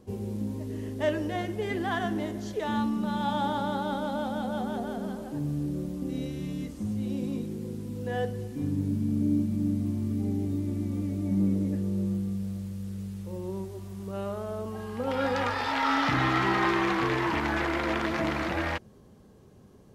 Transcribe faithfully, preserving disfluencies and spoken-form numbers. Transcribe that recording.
El nella me chiama vicinati. Oh mamma.